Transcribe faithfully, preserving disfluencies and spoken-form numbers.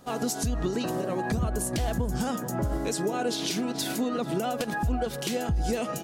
Others still believe that our God is able, huh? That's what is truth, full of love and full of care, yeah.